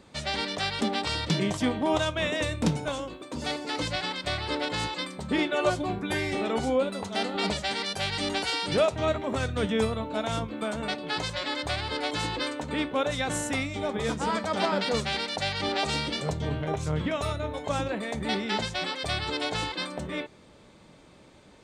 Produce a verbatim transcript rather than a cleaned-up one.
Hice un juramento y no lo cumplí, pero bueno, caramba, yo por mujer no lloro, caramba, y por ella sigo bien sentada. Por mujer no lloro, compadre.